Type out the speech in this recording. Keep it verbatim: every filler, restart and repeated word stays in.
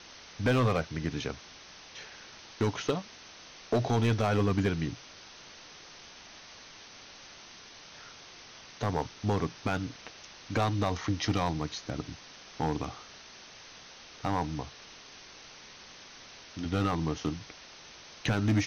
ben olarak mı gireceğim? Yoksa o konuya dahil olabilir miyim? Tamam moruk, ben Gandalf'ın çırağı almak isterdim orada. Tamam mı? Neden almasın? Kendim